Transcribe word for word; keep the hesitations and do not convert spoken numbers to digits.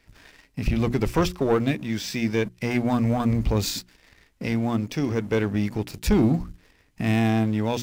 If you look at the first coordinate, you see that A one one plus A one two had better be equal to two, and you also